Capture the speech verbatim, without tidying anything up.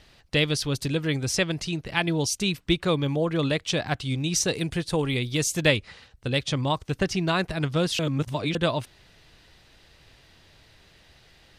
Davis was delivering the seventeenth annual Steve Biko Memorial Lecture at UNISA in Pretoria yesterday. The lecture marked the thirty-ninth anniversary of